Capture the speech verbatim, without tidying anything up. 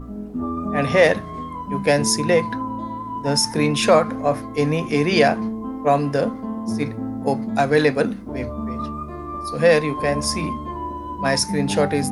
And here you can select the screenshot of any area from the available web page. So here you can see my screenshot is